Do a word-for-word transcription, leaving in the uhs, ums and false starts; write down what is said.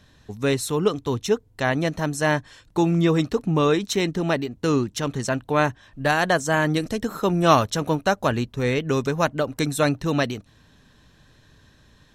về số lượng tổ chức, cá nhân tham gia cùng nhiều hình thức mới trên thương mại điện tử trong thời gian qua đã đặt ra những thách thức không nhỏ trong công tác quản lý thuế đối với hoạt động kinh doanh thương mại điện tử.